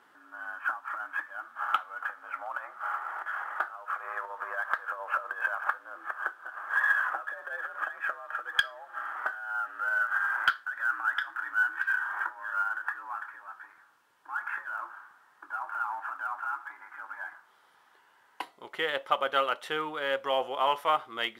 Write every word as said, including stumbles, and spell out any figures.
in uh, South France again. I worked in this morning. Hopefully he will be active also this afternoon. Okay, David, thanks a lot for the call. And uh, again, my compliments for uh, the two one Q M P. Mike Zero, Delta Alpha Delta, P D Q B A. Okay, Papa Delta two, uh, Bravo Alpha, Mike